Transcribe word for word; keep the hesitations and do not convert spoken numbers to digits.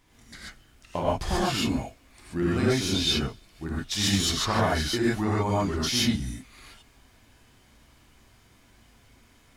A personal relationship with Jesus Christ, it will underachieve.